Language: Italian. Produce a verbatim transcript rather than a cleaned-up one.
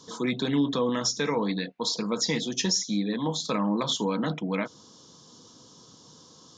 fu ritenuto un asteroide. Osservazioni successive mostrarono la sua natura